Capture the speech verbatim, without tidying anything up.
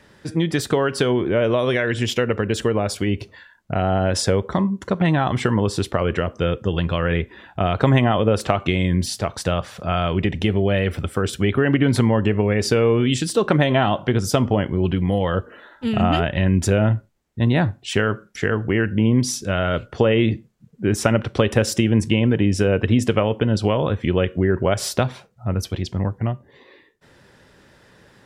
This new Discord. So a lot of the guys who started up our Discord last week. Uh, so come come hang out. I'm sure Melissa's probably dropped the, the link already. Uh, come hang out with us, talk games, talk stuff. Uh, we did a giveaway for the first week. We're going to be doing some more giveaways. So you should still come hang out because at some point we will do more. Mm-hmm. Uh, and uh, and yeah, share share weird memes. Uh, play sign up to play test Steven's game that he's uh, that he's developing as well. If you like Weird West stuff, uh, that's what he's been working on.